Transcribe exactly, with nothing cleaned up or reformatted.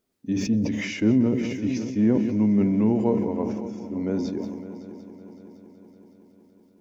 I t-id-tekcem tikti n umennuɣ ɣef tmaziɣt.